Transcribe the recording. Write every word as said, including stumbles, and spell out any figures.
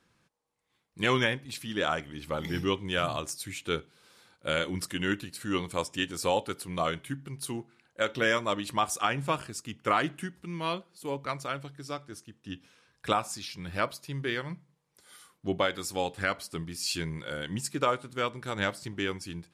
Ja, unendlich viele eigentlich, weil wir würden ja als Züchter äh, uns genötigt fühlen, fast jede Sorte zum neuen Typen zu erklären. Aber ich mache es einfach. Es gibt drei Typen mal, so ganz einfach gesagt. Es gibt die klassischen Herbsthimbeeren, wobei das Wort Herbst ein bisschen äh, missgedeutet werden kann. Herbsthimbeeren sind